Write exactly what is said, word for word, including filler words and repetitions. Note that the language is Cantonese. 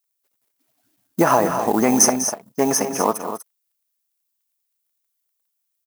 一係唔好應承，應承咗就